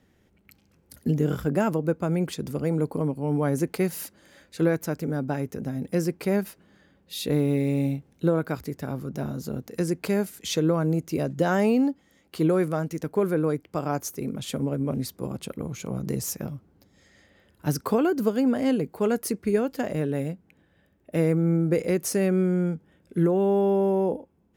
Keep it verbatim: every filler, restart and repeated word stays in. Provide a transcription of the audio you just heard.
לדרך אגב, הרבה פעמים כשדברים לא קוראים, אומרים, וואי, איזה כיף שלא יצאתי מהבית עדיין, איזה כיף שלא לקחתי את העבודה הזאת, איזה כיף שלא עניתי עדיין, כי לא הבנתי את הכל ולא התפרצתי, מה שאומרים בוא נספור עד שלוש או עד עשר. אז כל הדברים האלה, כל הציפיות האלה, הם בעצם לא,